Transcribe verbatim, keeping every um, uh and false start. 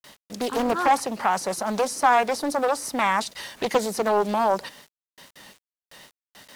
be in the pressing process. On this side, this one's a little smashed because it's an old mold.